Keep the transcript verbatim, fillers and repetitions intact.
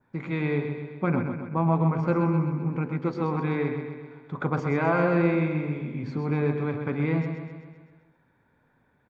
Así que, bueno, vamos a conversar un, un ratito sobre tus capacidades y, y sobre tu experiencia.